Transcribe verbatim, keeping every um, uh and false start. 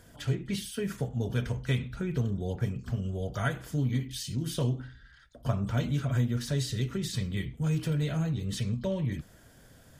取必須服務嘅途徑，推動和平同和解，賦予少數群體以及係弱勢社區成員為敘利亞形成多元